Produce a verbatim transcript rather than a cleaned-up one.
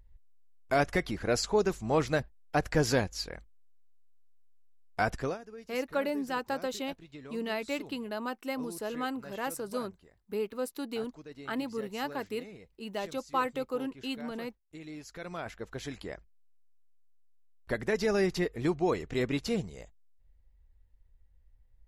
От каких расходов можно отказаться? हेर कडेन जाता तशें युनायटेड किंगडमांतले मुसलमान घरां सजोवन भेटवस्तू दिवन आनी भुरग्यां खातीर ईदाच्यो पार्ट्यो करून ईद मनयतात. Или из кармашка в кошельке. Когда делаете любое приобретение,